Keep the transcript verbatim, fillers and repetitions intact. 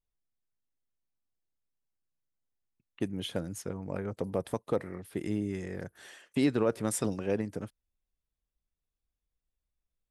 اكيد مش هننساهم. ايوه، طب هتفكر في ايه؟ في ايه دلوقتي مثلا غالي انت نفسك؟